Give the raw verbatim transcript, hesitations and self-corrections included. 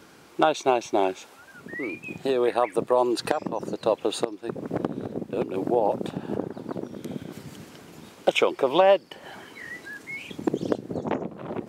Nice, nice, nice. Hmm. Here we have the bronze cap off the top of something. Don't know what. A chunk of lead.